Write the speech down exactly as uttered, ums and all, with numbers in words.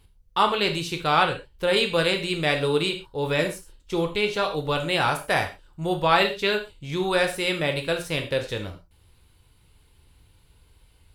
हमले दी शकार त्रेई ब'रें दी मैलोरी ओवेन्स चोटें शा उबरने आस्तै मोबाइल च U S A medical centre च न।